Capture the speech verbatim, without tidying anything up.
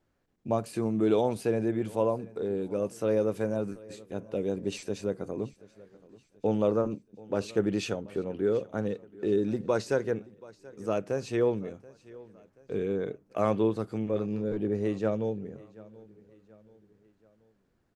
Maksimum böyle on senede bir falan e, Galatasaray ya da Fener'de, hatta yani Beşiktaş'ı da katalım. Onlardan başka biri şampiyon oluyor. Hani e, lig başlarken zaten şey olmuyor. E, Anadolu takımlarının öyle bir heyecanı olmuyor.